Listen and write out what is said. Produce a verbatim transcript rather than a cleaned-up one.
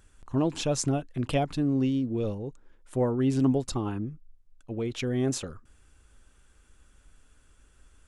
Colonel Chestnut and Captain Lee will, for a reasonable time, await your answer.